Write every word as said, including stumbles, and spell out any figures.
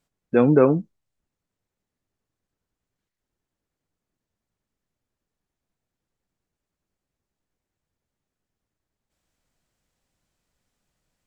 Đúng đúng.